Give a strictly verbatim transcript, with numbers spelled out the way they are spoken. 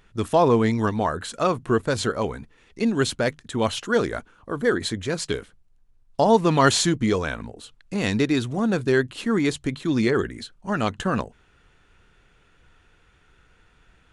The following remarks of Professor Owen in respect to Australia are very suggestive. All the marsupial animals, and it is one of their curious peculiarities, are nocturnal.